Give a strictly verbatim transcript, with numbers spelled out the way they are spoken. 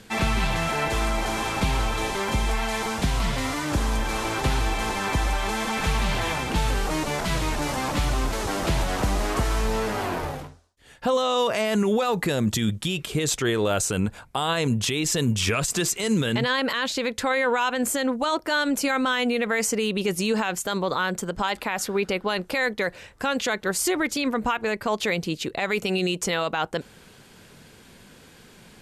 Hello and welcome to Geek History Lesson. I'm Jason Justice Inman. And I'm Ashley Victoria Robinson. Welcome to your Mind University, because you have stumbled onto the podcast where we take one character, construct, or super team from popular culture and teach you everything you need to know about them.